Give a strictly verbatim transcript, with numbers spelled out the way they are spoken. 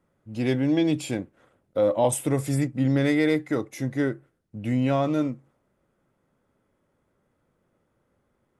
girebilmen için e, astrofizik bilmene gerek yok. Çünkü dünyanın